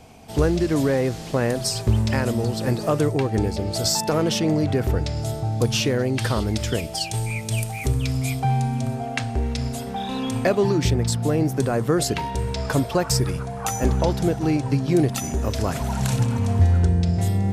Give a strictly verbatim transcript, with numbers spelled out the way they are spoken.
Splendid array of plants, animals, and other organisms astonishingly different, but sharing common traits. Evolution explains the diversity, complexity, and ultimately the unity of life.